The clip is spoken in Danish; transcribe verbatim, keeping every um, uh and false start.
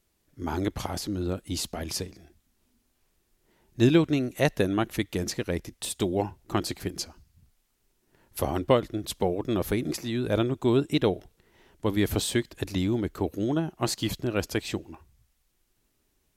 Mange pressemøder i Spejlsalen. Nedlukningen af Danmark fik ganske rigtigt store konsekvenser. For håndbolden, sporten og foreningslivet er der nu gået et år, hvor vi har forsøgt at leve med corona og skiftende restriktioner.